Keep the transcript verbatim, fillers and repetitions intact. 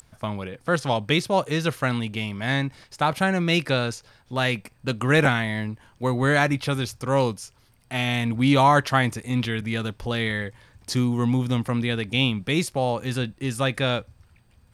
fun with it. First of all, baseball is a friendly game, man. Stop trying to make us like the gridiron where we're at each other's throats and we are trying to injure the other player to remove them from the other game. Baseball is a is like a